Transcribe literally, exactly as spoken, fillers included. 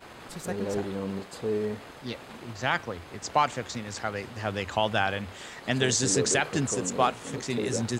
Two seconds. Loading on the two. Yeah, exactly. It's spot fixing is how they how they call that, and and there's this acceptance that spot fixing isn't